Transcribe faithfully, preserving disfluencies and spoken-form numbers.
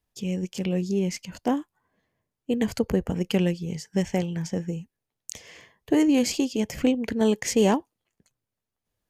και δικαιολογίες και αυτά, είναι αυτό που είπα, δικαιολογίες, δεν θέλει να σε δει. Το ίδιο ισχύει και για τη φίλη μου την Αλεξία,